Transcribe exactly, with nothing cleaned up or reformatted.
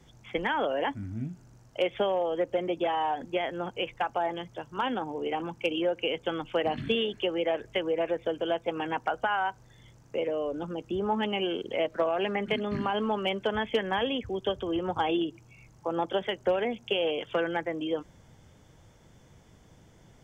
Senado, ¿verdad? Uh-huh. Eso depende, ya ya nos escapa de nuestras manos. Hubiéramos querido que esto no fuera así, que hubiera se hubiera resuelto la semana pasada, pero nos metimos en el eh, probablemente en un mal momento nacional y justo estuvimos ahí con otros sectores que fueron atendidos.